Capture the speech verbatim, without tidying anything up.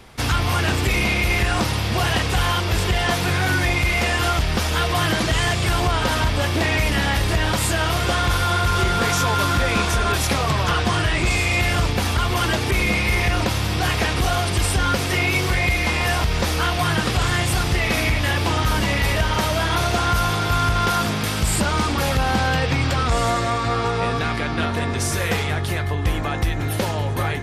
I wanna feel what I thought was never real. I wanna let go of the pain I felt so long. Erase all the pain till it's gone. I wanna heal, I wanna feel like I'm close to something real. I wanna find something I wanted all along. Somewhere I belong. And I've got nothing to say, I can't believe I didn't fall right.